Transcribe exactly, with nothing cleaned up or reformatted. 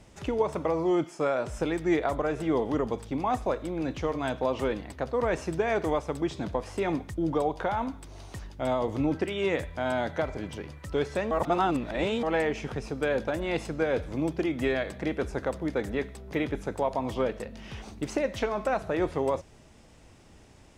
У вас образуются следы абразива выработки масла, именно черное отложение, которые оседают у вас обычно по всем уголкам э, внутри э, картриджей. То есть они, банан, составляющих оседают, они оседают внутри, где крепятся копыта, где крепится клапан сжатия. И вся эта чернота остается у вас